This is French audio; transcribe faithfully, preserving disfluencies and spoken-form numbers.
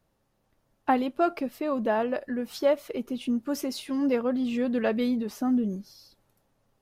À l'époque féodale, le fief était une possession des religieux de l'abbaye de Saint-Denis.